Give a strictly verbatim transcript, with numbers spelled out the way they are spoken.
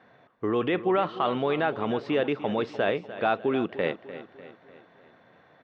ৰ'দে পুৰা শালমইনা ঘামচি আদি সমস্যাই গা কৰি উঠে।